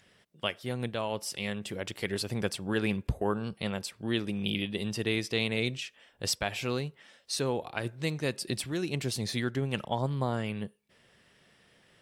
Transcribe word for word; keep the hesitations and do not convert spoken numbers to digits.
like young adults and to educators. I think that's really important and that's really needed in today's day and age, especially. So I think that it's really interesting. So you're doing an online